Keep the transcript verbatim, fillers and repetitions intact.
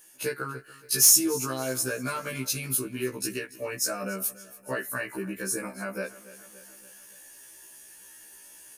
kicker, just seal drives that not many teams would be able to get points out of, quite frankly, because they don't have that